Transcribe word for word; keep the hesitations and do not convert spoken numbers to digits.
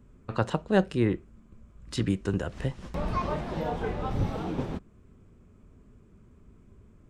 아까 타코야끼 집이 있던데 앞에?